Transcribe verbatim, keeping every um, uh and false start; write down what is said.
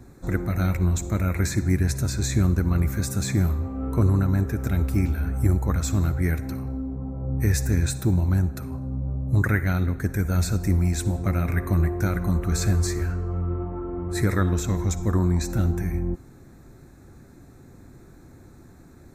prepararnos para recibir esta sesión de manifestación con una mente tranquila y un corazón abierto. Este es tu momento, un regalo que te das a ti mismo para reconectar con tu esencia. Cierra los ojos por un instante.